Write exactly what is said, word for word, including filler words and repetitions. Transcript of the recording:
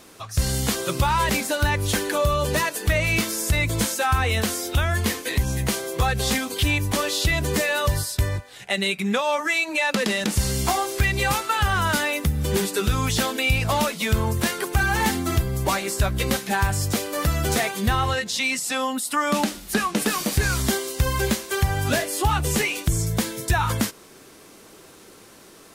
The body's electrical, that's basic science. Learn your basics, but you keep pushing pills and ignoring evidence. Open your mind, lose delusional me or you. Think about it, while you're stuck in the past. Technology zooms through. Zoom, zoom, zoom. Let's swap seats. Doc.